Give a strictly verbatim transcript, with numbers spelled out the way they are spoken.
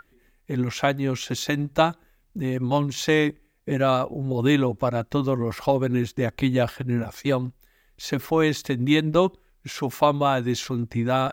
En los años sesenta, eh, Montse era un modelo para todos los jóvenes de aquella generación. Se fue extendiendo su fama de santidad